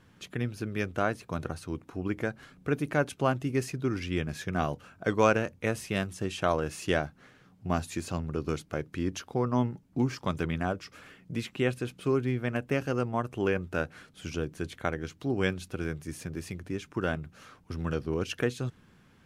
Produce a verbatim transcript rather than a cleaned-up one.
de crimes ambientais e contra a saúde pública praticados pela antiga Siderurgia Nacional, agora S N Seixal S A Uma associação de moradores de Pai de Pires, com o nome Os Contaminados, diz que estas pessoas vivem na terra da morte lenta, sujeitos a descargas poluentes trezentos e sessenta e cinco dias por ano. Os moradores queixam-se